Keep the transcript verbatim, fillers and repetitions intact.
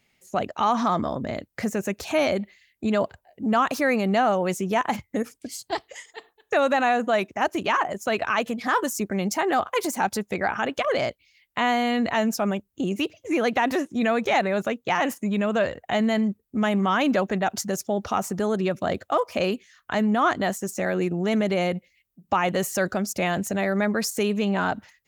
like aha moment. Because as a kid, you know, not hearing a no is a yes. So then I was like, that's a yes. Like I can have a Super Nintendo. I just have to figure out how to get it. And and so I'm like, easy peasy. Like that just, you know, again, it was like, yes, you know, the, and then my mind opened up to this whole possibility of like, okay, I'm not necessarily limited by this circumstance. And I remember saving up